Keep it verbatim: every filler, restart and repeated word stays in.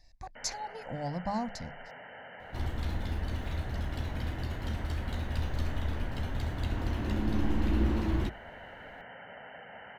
But tell me all about it.